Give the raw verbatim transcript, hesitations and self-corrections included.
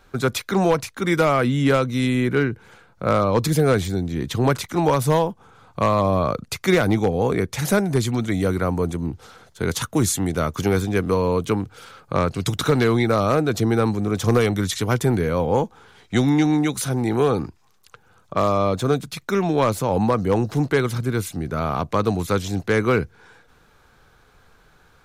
자, 티끌 모아 티끌이다 이 이야기를 어, 어떻게 생각하시는지 정말 티끌 모아서 어, 티끌이 아니고 예, 태산이 되신 분들의 이야기를 한번 좀 저희가 찾고 있습니다. 그 중에서 이제 뭐 좀 어, 좀 독특한 내용이나 재미난 분들은 전화 연결을 직접 할 텐데요. 육육육사님은 아, 저는 티끌 모아서 엄마 명품 백을 사드렸습니다. 아빠도 못 사주신 백을